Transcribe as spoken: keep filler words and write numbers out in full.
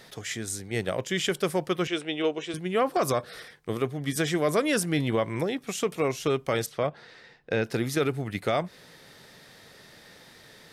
To się zmienia. Oczywiście w T V P to się zmieniło, bo się zmieniła władza. No w Republice się władza nie zmieniła. No i proszę, proszę państwa, Telewizja Republika